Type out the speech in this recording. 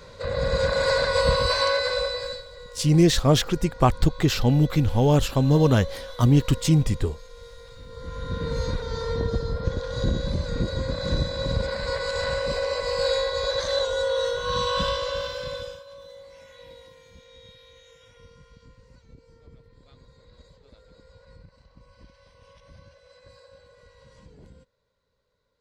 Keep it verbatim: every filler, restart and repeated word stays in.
চীনে সাংস্কৃতিক পার্থক্যের সম্মুখীন হওয়ার সম্ভাবনায় আমি একটু চিন্তিত।